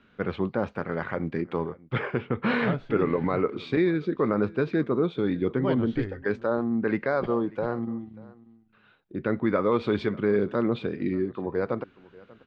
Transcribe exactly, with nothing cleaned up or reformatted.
me resulta hasta relajante y todo. Pero, Ah, pero sí. lo malo, sí, sí, con la anestesia y todo eso. Y yo tengo un Bueno, dentista sí. que es tan delicado y tan, y tan cuidadoso y siempre tal, no sé, y como que da tanta